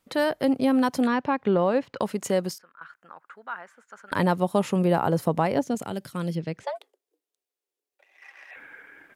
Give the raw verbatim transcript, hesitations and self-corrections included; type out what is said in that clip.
in ihrem Nationalpark läuft offiziell bis zum achten Oktober. Heißt das, dass in einer Woche schon wieder alles vorbei ist, dass alle Kraniche weg sind?